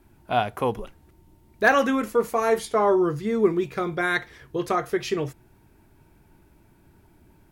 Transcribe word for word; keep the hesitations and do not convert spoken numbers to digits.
uh, Koblin. That'll do it for Five Star Review. When we come back, we'll talk fictional